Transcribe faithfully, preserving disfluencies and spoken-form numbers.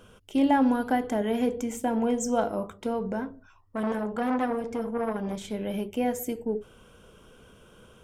Kila mwaka tarehe tisa mwezi wa Oktoba, Wana-Uganda wote huwa wanasherehekea siku